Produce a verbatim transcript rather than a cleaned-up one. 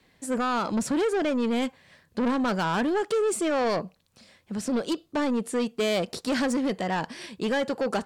ですが、まあ、それぞれにね、ドラマがあるわけですよ。やっぱその一杯について聞き始めたら、意外とこうがっ